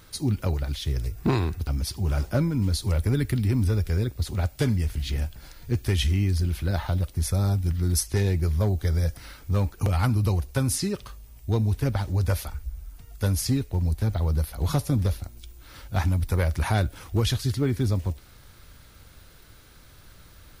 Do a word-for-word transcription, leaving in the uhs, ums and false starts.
مسؤول الأول على الشيء هذا، مسؤول على الأمن، مسؤول على كذلك اللي يهم زاد كذلك مسؤول على التنمية في الجهة، التجهيز، الفلاحة، الاقتصاد، الاستاج، الضوء كذا. دونك عنده دور تنسيق ومتابعة ودفع، تنسيق ومتابعة ودفع، وخاصة الدفع. احنا بطبيعة الحال وشخصية الوالي تري امبورطون.